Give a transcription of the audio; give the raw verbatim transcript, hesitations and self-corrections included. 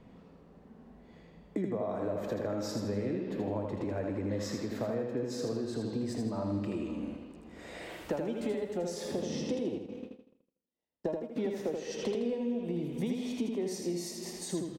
Überall auf der ganzen Welt, wo heute die Heilige Messe gefeiert wird, soll es um diesen Mann gehen. Damit wir etwas verstehen, damit wir verstehen, wie wichtig es ist, zu